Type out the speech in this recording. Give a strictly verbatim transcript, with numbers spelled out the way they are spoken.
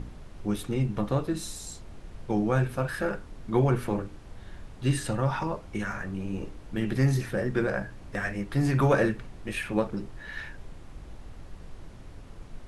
وصينية بطاطس جواها الفرخة جوه الفرن. دي الصراحة يعني مش بتنزل في قلبي بقى، يعني بتنزل جوه قلبي مش في بطني.